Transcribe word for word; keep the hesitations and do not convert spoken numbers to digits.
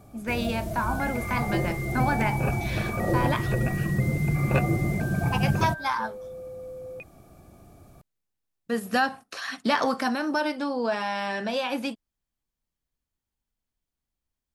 زي بتاع عمر وسلمى ده، هو ده. فلا حاجات هبلة قوي. بالظبط. لا وكمان برضو آه، مي عز